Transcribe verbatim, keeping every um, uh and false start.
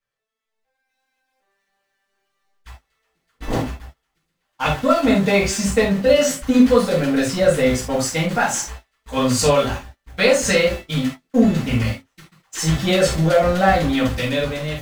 Actualmente existen tres tipos de membresías de Xbox Game Pass: consola, P C y Ultimate. Si quieres jugar online y obtener beneficios